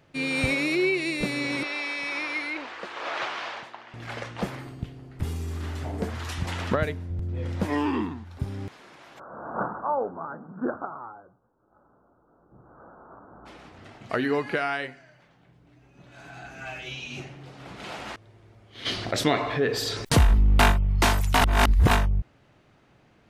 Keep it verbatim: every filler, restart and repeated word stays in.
Ready? Yeah. Oh my God. Are you okay? I smell like piss.